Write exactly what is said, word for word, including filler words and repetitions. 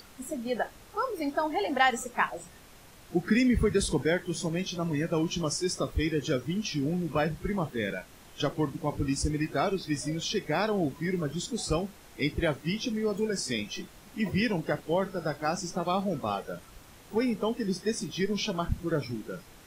Em seguida, vamos então relembrar esse caso. O crime foi descoberto somente na manhã da última sexta-feira, dia vinte e um, no bairro Primavera. De acordo com a polícia militar, os vizinhos chegaram a ouvir uma discussão entre a vítima e o adolescente e viram que a porta da casa estava arrombada. Foi então que eles decidiram chamar por ajuda.